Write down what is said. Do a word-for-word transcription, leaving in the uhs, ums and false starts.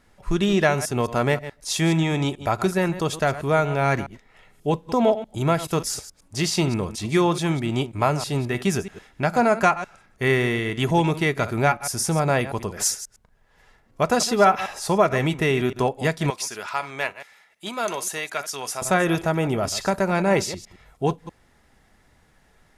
フリーランスのため収入に漠然とした不安があり、夫も今一つ自身の事業準備に慢心できず、なかなか、えー、リフォーム計画が進まないことです。私はそばで見ているとやきもきする反面、今の生活を支えるためには仕方がないし、夫